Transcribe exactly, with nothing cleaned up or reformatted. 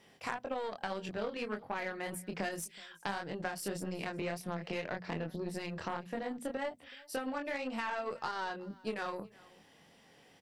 capital eligibility requirements because um, investors in the M B S market are kind of losing confidence a bit. So I'm wondering how, um, you know,